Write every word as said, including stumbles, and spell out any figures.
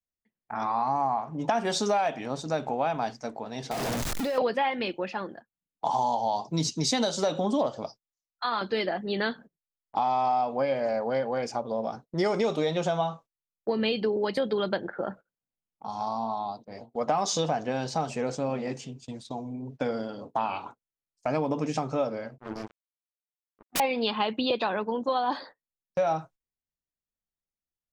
啊，你大学是在，比如说是在国外吗？还是在国内上的？对，我在美国上的。哦，你你现在是在工作了是吧？啊，对的，你呢？啊，我也我也我也差不多吧。你有你有读研究生吗？我没读，我就读了本科。啊，对，我当时反正上学的时候也挺轻松的吧，反正我都不去上课，对。但是你还毕业找着工作了？对啊，